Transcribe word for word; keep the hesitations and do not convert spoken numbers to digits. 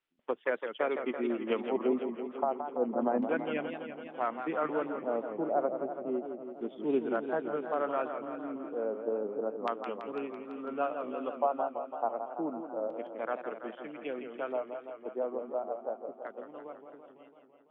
په سیاست چارو کې د جمهوریت خاص نماینده یم په همدې اړوند ټول هغه څه چې د سولې د راتګ لپاره لازم د رسمات جمهوریت لپاره هغه ټول اختیارات ورکړل شوي دي او انشاءالله په دې اړوند به اساسي قدمونه ورکړل